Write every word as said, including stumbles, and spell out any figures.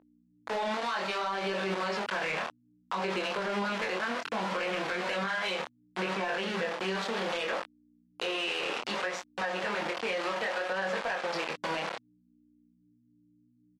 cómo ha llevado el ritmo de su carrera, aunque tiene cosas muy interesantes, como por ejemplo el tema de, de que ha reinvertido su dinero eh, y pues básicamente qué es lo que ha tratado de hacer para conseguir su meta.